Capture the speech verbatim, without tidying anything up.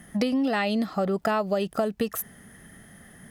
डिङ लाइनहरूका वैकल्पिक